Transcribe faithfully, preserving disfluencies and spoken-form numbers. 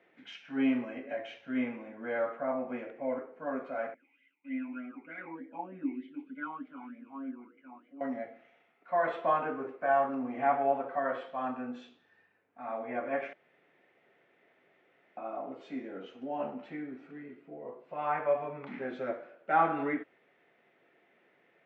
extremely, extremely rare, probably a prototype. And uh, the guy who owned these, Mister Valentine in Hollywood, California, corresponded with Bowden. We have all the correspondence. Uh, we have extra. Uh, let's see, there's one, two, three, four, five of them. There's a Bowden reprint.